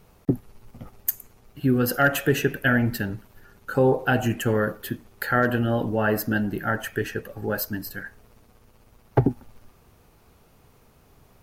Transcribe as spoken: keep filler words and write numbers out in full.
He was Archbishop Errington, coadjutor to Cardinal Wiseman, the Archbishop of Westminster.